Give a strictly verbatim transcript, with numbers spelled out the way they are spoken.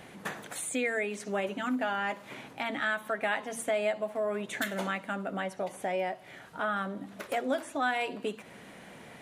series, Waiting on God, and I forgot to say it before we turn the mic on, but might as well say it. Um, it looks like because